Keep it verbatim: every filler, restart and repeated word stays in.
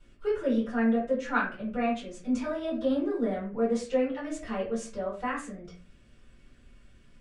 Quickly he climbed up the trunk and branches until he had gained the limb where the string of his kite was still fastened.